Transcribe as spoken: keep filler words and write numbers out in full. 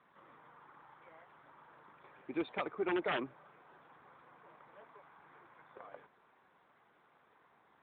Yeah. You just cut the quid on the gun?